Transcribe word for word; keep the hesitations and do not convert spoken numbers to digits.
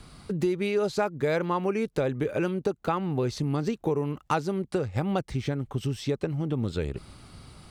دیوی ٲس اکھ غیر معموٗلی طالبہِ علم تہٕ کم وٲنٛسہِ منٛزٕے کوٚرُن عزم تہٕ ہٮ۪مت ہِشن خصوٗصیتن ہُنٛد مُظٲہرٕ۔